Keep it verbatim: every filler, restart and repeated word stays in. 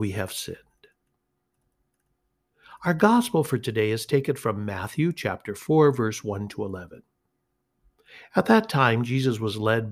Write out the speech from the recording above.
we have sinned. Our gospel for today is taken from Matthew chapter four, verse one to eleven. At that time, Jesus was led